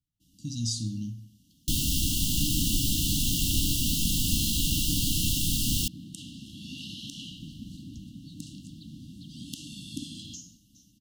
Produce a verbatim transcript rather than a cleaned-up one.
Cosa suona?